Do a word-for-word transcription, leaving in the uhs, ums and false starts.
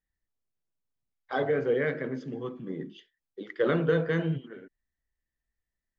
حاجه زيها كان اسمه هوت ميل. الكلام ده كان